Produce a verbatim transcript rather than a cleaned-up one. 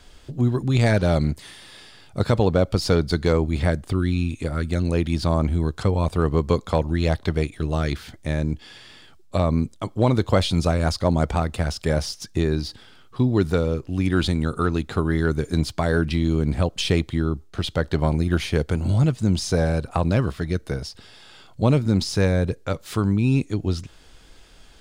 We were, we had um, a couple of episodes ago, we had three uh, young ladies on who were co-author of a book called Reactivate Your Life. And um, one of the questions I ask all my podcast guests is, who were the leaders in your early career that inspired you and helped shape your perspective on leadership? And one of them said, I'll never forget this. One of them said, uh, for me, it was